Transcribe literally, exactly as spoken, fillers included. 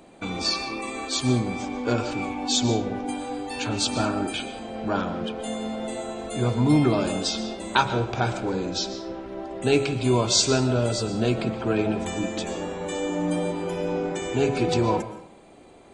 Smooth, earthy, small, transparent, round. You have moonlines, apple pathways. Naked you are slender as a naked grain of wheat. Naked you are